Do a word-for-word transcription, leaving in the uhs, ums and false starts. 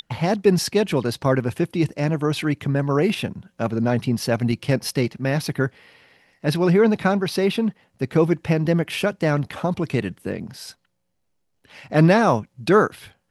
had been scheduled as part of a fiftieth anniversary commemoration of the nineteen seventy Kent State Massacre. As we'll hear in the conversation, the COVID pandemic shutdown complicated things. And now, D E R F,